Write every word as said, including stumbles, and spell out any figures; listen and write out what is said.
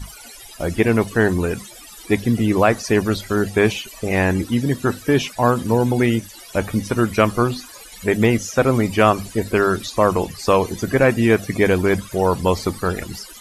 uh, get an aquarium lid. They can be lifesavers for your fish, and even if your fish aren't normally uh, considered jumpers, they may suddenly jump if they're startled. So it's a good idea to get a lid for most aquariums.